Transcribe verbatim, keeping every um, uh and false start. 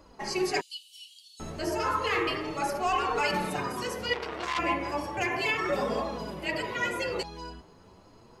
Shiv Shakti. The soft landing was followed by the successful deployment of Pragyan rover, recognizing the